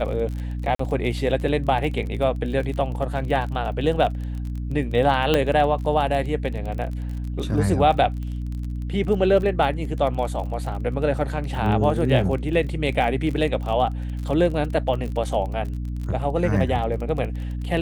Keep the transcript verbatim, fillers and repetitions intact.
แบบเออกลายเป็นคนเอเชียแล้วจะเล่นบาสให้เก่งนี่ก็เป็นเรื่องที่ต้องค่อนข้างยากมากเป็นเรื่องแบบหนึ่งในล้านเลยก็ได้ว่าก็ว่าได้ที่จะเป็นอย่างนั้นนะรู้สึกว่าแบบพี่เพิ่งมาเริ่มเล่นบาสจริงคือตอนม.สอง ม.สามเลยมันก็เลยค่อนข้างช้าเพราะส่วนใหญ่คนที่เล่นที่อเมริกาที่พี่ไปเล่นกับเขาอ่ะเขาเริ่มกันตั้งแต่ป.หนึ่ง ป.สอง กันแล้วเขาก็เล่นกันมายาวเลยมันก็เหมือนแค่